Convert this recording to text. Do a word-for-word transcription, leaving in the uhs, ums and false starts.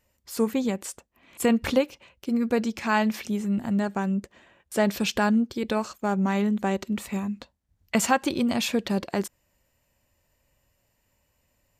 So wie jetzt. Sein Blick ging über die kahlen Fliesen an der Wand, sein Verstand jedoch war meilenweit entfernt. Es hatte ihn erschüttert, als